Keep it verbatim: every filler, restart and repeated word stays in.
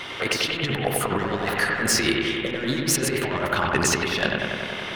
exchangeable for real-life currency and are used as a form of compensation.